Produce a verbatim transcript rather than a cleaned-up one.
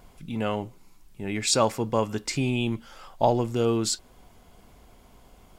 you know, you know, yourself above the team, all of those.